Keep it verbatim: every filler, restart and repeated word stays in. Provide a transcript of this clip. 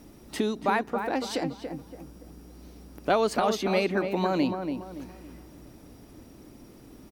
to by profession. That was how she made her money.